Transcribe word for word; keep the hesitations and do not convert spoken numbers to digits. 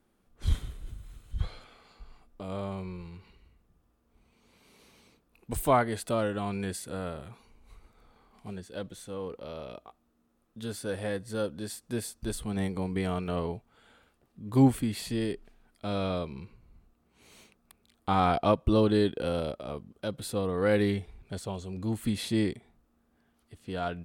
Um, before I get started on this, uh, on this episode, uh, just a heads up, this, this, this one ain't gonna be on no goofy shit. Um, I uploaded a, a episode already that's on some goofy shit. If y'all